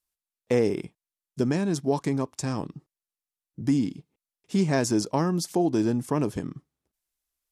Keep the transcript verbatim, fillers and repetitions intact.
A. The man is walking uptown. B. He has his arms folded in front of him.